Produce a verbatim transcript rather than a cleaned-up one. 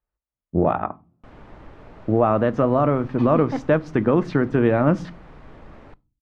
Wow. Wow, that's a lot of a lot of steps to go through, to be honest.